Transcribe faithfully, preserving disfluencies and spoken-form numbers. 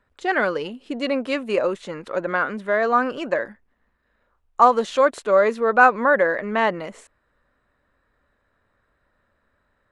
Generally, he didn't give the oceans or the mountains very long either. All the short stories were about murder and madness.